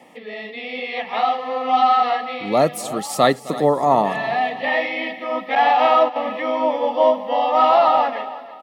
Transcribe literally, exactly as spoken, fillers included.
Let's recite the Quran.